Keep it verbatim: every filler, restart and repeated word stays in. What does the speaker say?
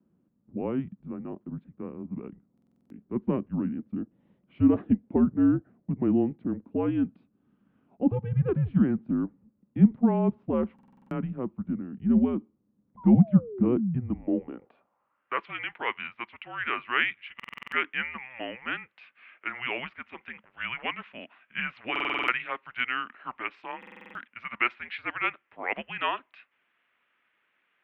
Why did I not ever take that out of the bag? Okay, that's not the right answer. Should I partner with my long-term client? Although maybe that is your answer. Improv slash how do you have for dinner? You know what? Go with your gut in the moment. That's what an improv is. That's what Tori does, right? She goes with her gut in the moment, and we always get something really wonderful. Is What Do You Have for Dinner her best song? Is it the best thing she's ever done? Probably not.